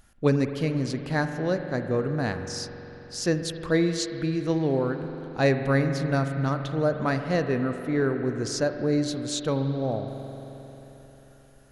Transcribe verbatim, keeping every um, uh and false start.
When the king is a Catholic, I go to Mass. Since, praised be the Lord, I have brains enough not to let my head interfere with the set ways of a stone wall.